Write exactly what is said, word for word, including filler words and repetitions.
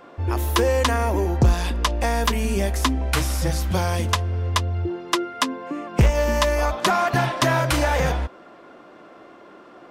I feel now by every ex is expired. Yeah, I thought that